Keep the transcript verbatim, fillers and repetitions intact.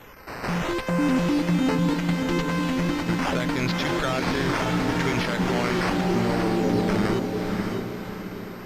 Seconds, two crosses, between checkpoints.